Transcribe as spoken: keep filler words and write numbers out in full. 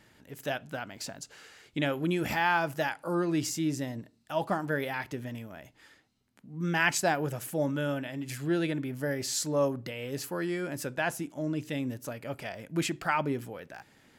if that, that makes sense. You know, when you have that early season, elk aren't very active anyway. Match that with a full moon and it's really going to be very slow days for you. And so that's the only thing that's like, okay, we should probably avoid that.